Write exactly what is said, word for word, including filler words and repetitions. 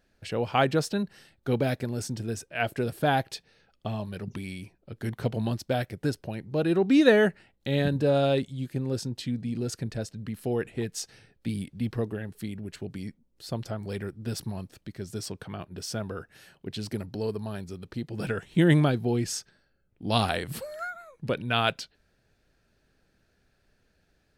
show. Hi, Justin. Go back and listen to this after the fact. Um, it'll be a good couple months back at this point, but it'll be there, and uh, you can listen to the list contested before it hits the deprogram feed, which will be sometime later this month, because this will come out in December, which is going to blow the minds of the people that are hearing my voice live, but not